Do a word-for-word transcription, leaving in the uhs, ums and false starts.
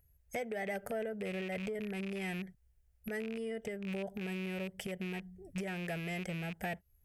Edward Akol obedo ladit manyien ma ng'iyo te buk ma nyuto kit ma jangamente mapat.